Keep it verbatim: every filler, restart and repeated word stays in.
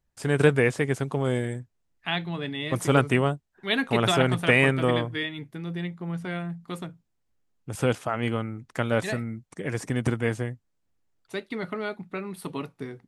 Versiones tres D S que son como de Ah, como de N E S y consola cosas así. antigua, Bueno, es que como la todas las Super consolas portátiles Nintendo, de Nintendo tienen como esas cosas. la Super Famicom, con la Mira, versión, el skin de tres D S. ¿sabes qué? Mejor me voy a comprar un soporte.